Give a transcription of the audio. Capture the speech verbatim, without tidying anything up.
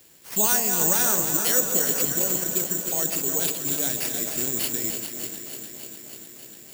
flying around from airports and going to different parts of the western United States, the only state